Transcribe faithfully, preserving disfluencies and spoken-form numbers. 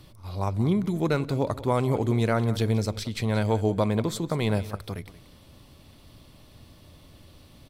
hlavním důvodem toho aktuálního odumírání dřevin zapříčiněného houbami, nebo jsou tam jiné faktory?